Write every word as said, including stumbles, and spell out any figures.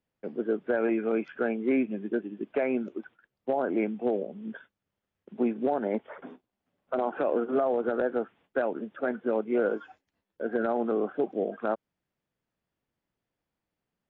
it was a very, very strange evening because it was a game that was vitally important. We won it, and I felt as low as I've ever felt in twenty-odd years as an owner of a football club.